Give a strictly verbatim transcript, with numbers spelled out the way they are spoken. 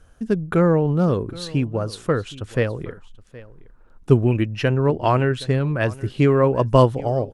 The girl knows he was first a failure. The wounded general honors him as the hero above all.